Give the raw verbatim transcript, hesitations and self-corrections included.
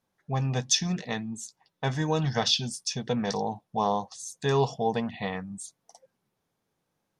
When the tune ends, everyone rushes to the middle while still holding hands.